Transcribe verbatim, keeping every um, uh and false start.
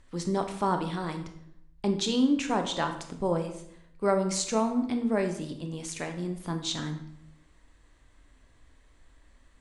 was not far behind, and Jean trudged after the boys, growing strong and rosy in the Australian sunshine.